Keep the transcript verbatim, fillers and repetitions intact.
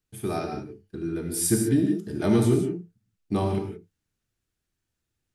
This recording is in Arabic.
في العالم: المسيسيبي، الامازون، نهر